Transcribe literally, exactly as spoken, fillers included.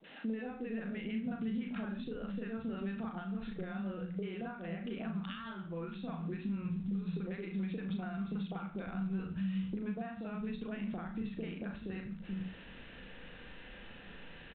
netop det der med enten at blive helt paralyseret og sætte os ned og vente på, at andre skal gøre noget, eller reagere meget voldsomt, hvis en, som jeg gav som eksempel snart, så spark døren ned. Jamen hvad så, hvis du rent faktisk gav dig selv